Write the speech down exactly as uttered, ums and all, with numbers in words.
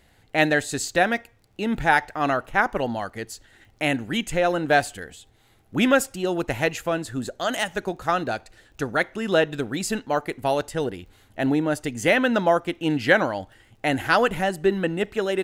and their systemic impact on our capital markets and retail investors. We must deal with the hedge funds whose unethical conduct directly led to the recent market volatility, and we must examine the market in general and how it has been manipulated